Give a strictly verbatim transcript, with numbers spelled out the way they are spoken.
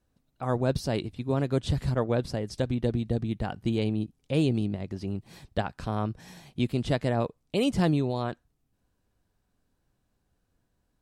our website, if you want to go check out our website, it's w w w dot the a m e magazine dot com. You can check it out anytime you want.